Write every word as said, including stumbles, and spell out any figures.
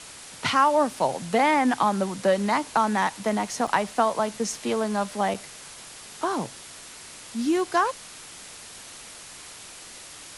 powerful. Then on the the neck on that the next hill, I felt like this feeling of like, oh, you got